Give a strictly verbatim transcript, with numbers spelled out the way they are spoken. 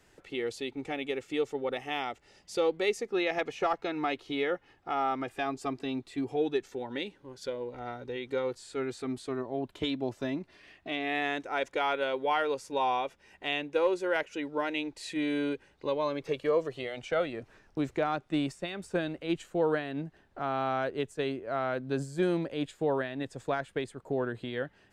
here so you can kind of get a feel for what I have. So basically I have a shotgun mic here. Um, I found something to hold it for me. So uh, there you go. It's sort of some sort of old cable thing. And I've got a wireless lav, and those are actually running to, well, let me take you over here and show you. We've got the Samson H four N. Uh, it's a uh, the Zoom H four N. It's a flash-based recorder here,